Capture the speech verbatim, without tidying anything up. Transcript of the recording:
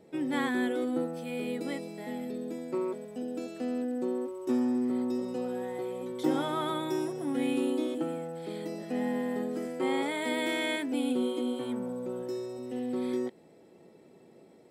I'm not okay with that. Why don't we laugh anymore?